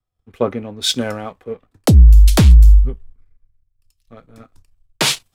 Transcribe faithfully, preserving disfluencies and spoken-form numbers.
and plug in on the snare output. Oop, like that.